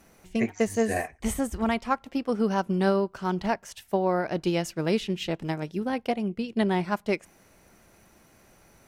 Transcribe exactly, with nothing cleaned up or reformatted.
I think exactly. this is this is when I talk to people who have no context for a D S relationship and they're like, you like getting beaten, and I have to